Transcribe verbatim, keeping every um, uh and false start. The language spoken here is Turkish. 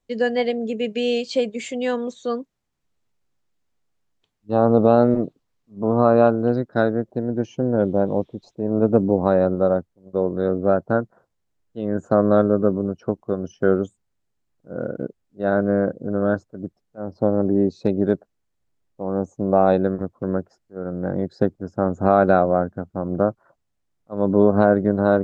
dönerim gibi bir şey düşünüyor musun? Yani ben bu hayalleri kaybettiğimi düşünmüyorum. Ben ot içtiğimde de bu hayaller aklımda oluyor zaten. Ki insanlarla da bunu çok konuşuyoruz. Ee, Yani üniversite bittikten sonra bir işe girip sonrasında ailemi kurmak istiyorum. Yani yüksek lisans hala var kafamda. Ama bu her gün her